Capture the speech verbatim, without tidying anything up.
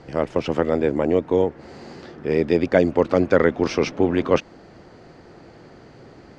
Alfonso Fernández Mañueco eh, dedica importantes recursos públicos